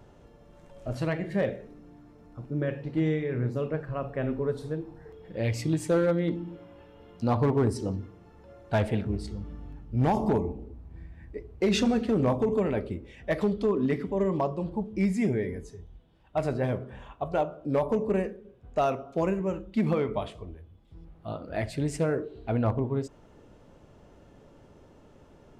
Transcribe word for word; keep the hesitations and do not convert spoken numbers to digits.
আচ্ছা রাকিব সাহেব, আপনি ম্যাট্রিকে রেজাল্টটা খারাপ কেন করেছিলেন? অ্যাকচুয়ালি স্যার আমি নকল করেছিলাম, তাই ফেল করেছিলাম। নকল? এই সময় কেউ নকল করে নাকি? এখন তো লেখাপড়ার মাধ্যম খুব ইজি হয়ে গেছে। আচ্ছা যাই হোক, আপনি নকল করে তার পরের বার কীভাবে পাশ করলেন? অ্যাকচুয়ালি স্যার আমি নকল করেছি